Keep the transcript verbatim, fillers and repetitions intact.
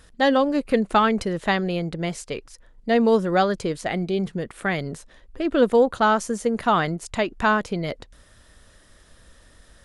No longer confined to the family and domestics, no more the relatives and intimate friends, people of all classes and kinds take part in it.